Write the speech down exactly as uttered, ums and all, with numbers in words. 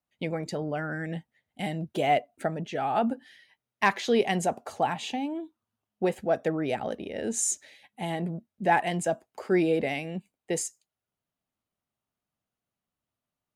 you're going to learn and get from a job actually ends up clashing with what the reality is. And that ends up creating this